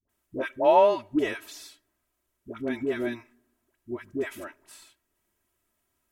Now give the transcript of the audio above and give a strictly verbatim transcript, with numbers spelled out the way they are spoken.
that all gifts have been given with difference.